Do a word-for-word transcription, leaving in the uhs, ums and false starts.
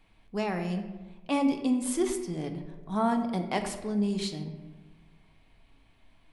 wearing, and insisted on an explanation.